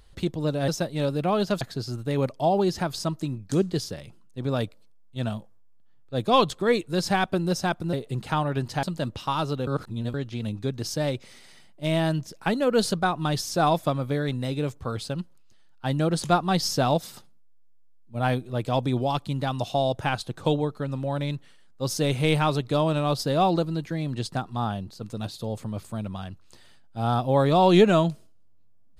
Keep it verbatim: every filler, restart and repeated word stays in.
people that, you know, they'd always have sexist is that they would always have something good to say. They'd be like, you know, like, oh, it's great. This happened. This happened. They encountered in text, something positive, encouraging, and good to say. And I notice about myself, I'm a very negative person. I notice about myself when I, like, I'll be walking down the hall past a coworker in the morning. They'll say, hey, how's it going? And I'll say, oh, living the dream, just not mine. Something I stole from a friend of mine. Uh, or, oh, you know,